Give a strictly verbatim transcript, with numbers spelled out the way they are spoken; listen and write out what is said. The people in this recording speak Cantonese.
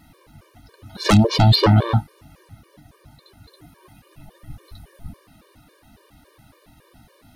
省少少啦。